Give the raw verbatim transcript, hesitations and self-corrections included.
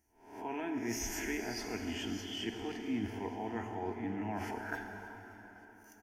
Along with three other auditions, she put in for overhaul in Norfolk.